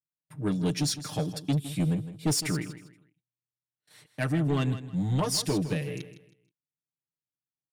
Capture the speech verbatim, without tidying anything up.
religious cult in human history. Everyone must obey